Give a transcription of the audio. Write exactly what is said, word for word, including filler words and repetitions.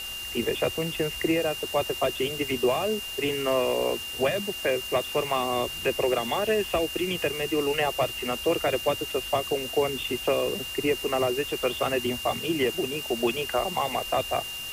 active. Și atunci înscrierea se poate face individual, prin uh, web, pe platforma de programare sau prin intermediul unui aparținător care poate să facă un cont și să înscrie până la zece persoane din familie, bunicul, bunica, mama, tata,